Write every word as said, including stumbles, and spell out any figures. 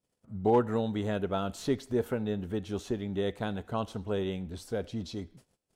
boardroom, we had about six different individuals sitting there kind of contemplating the strategic